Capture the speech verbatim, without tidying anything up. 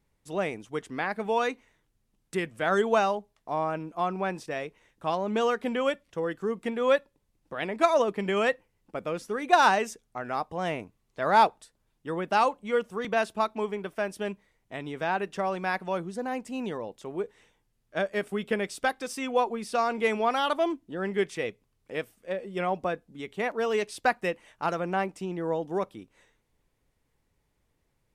lanes, which McAvoy did very well on, on Wednesday. Colin Miller can do it. Torrey Krug can do it. Brandon Carlo can do it. But those three guys are not playing. They're out. You're without your three best puck-moving defensemen, and you've added Charlie McAvoy, who's a nineteen-year-old. So we, uh, if we can expect to see what we saw in game one out of him, you're in good shape. If uh, you know, but you can't really expect it out of a nineteen-year-old rookie.